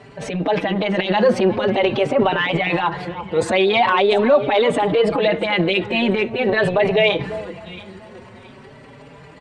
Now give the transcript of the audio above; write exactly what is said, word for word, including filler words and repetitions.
Simple sentence रहेगा तो simple तरीके से बनाया जाएगा। तो सही है। आइए हम लोग पहले सेंटेंस को लेते हैं। देखते ही देखते दस बज गए।